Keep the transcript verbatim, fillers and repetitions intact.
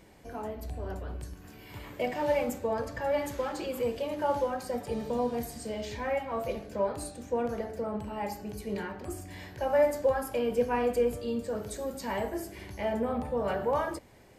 Covalent polar bond. A covalent bond. Covalent bond is a chemical bond that involves the sharing of electrons to form electron pairs between atoms. Covalent bonds are divided into two types: a non-polar bond